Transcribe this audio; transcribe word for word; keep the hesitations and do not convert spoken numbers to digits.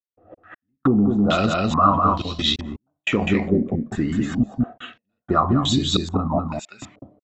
L'iconostase, membre d'origine, survécu au polythéisme, perdu ses ornementations.